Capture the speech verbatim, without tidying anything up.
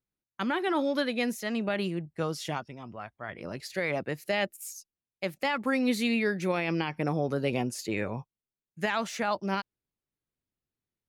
I'm not going to hold it against anybody who goes shopping on Black Friday. Like straight up, if that's if that brings you your joy, I'm not going to hold it against you. Thou shalt not